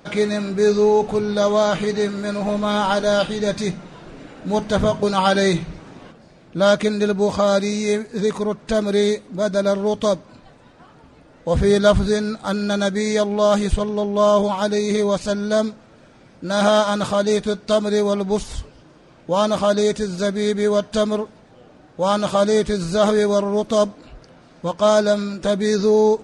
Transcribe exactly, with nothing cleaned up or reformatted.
لكن انبذوا كل واحد منهما على حدته متفق عليه. لكن للبخاري ذكر التمر بدل الرطب. وفي لفظ أن نبي الله صلى الله عليه وسلم نهى عن خليط التمر والبصر، وعن خليط الزبيب والتمر، وعن خليط الزهو والرطب، وقال انتبذوا